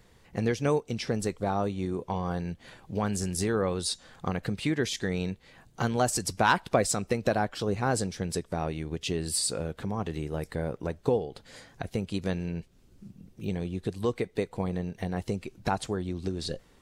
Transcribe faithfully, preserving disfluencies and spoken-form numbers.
And there's no intrinsic value on ones and zeros on a computer screen unless it's backed by something that actually has intrinsic value, which is a commodity like uh, like gold. I think even, you know, you could look at Bitcoin and, and I think that's where you lose it.